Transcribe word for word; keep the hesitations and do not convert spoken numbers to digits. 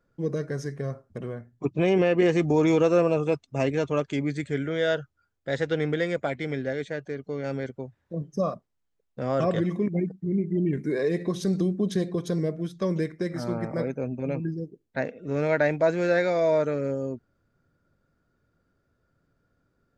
तू बता कैसे क्या कर रहा है। कुछ नहीं, मैं भी ऐसी बोर ही हो रहा था। मैंने सोचा भाई के साथ थोड़ा केबीसी खेल लूं यार। पैसे तो नहीं मिलेंगे, पार्टी मिल जाएगी शायद तेरे को या मेरे को। अच्छा। और हाँ क्या। बिल्कुल भाई, क्यों नहीं क्यों नहीं। तो एक क्वेश्चन तू पूछ, एक क्वेश्चन मैं पूछता हूँ, देखते हैं किसको हाँ कितना वही तो, हम दोनों नॉलेज है। टाइ- दोनों का टाइम पास भी हो जाएगा और अ,